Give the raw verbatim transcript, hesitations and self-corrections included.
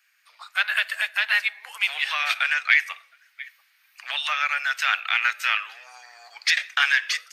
انا انا هذه مؤمن والله. انا ايضا والله غير انا تان انا تان وجد انا جد